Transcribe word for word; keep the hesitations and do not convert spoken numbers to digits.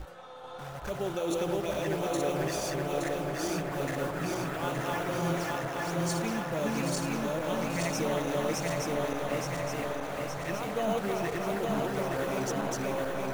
A couple of those, couple of animals, speed buggies, you know, on the and I'll go over and I'm going to